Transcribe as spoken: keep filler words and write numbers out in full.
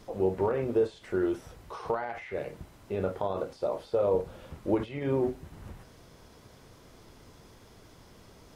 will bring this truth crashing in upon itself. So would you